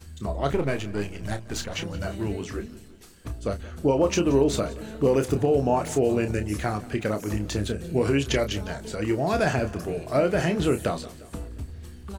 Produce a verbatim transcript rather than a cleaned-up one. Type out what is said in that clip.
Not I can imagine being in that discussion when that rule was written. So, well, what should the rule say? Well, if the ball might fall in, then you can't pick it up within ten seconds. Well, who's judging that? So you either have the ball overhangs or it doesn't.